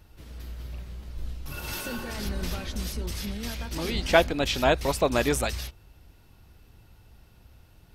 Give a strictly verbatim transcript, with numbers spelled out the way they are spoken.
Ну и Чапи начинает просто нарезать.